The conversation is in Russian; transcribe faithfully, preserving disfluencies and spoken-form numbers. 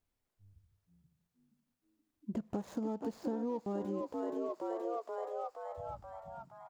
Да пошла ты, солёвари!